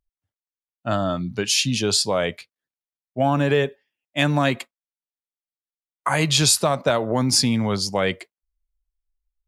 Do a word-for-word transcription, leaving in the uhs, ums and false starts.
Um, but she just like wanted it. And like, I just thought that one scene was like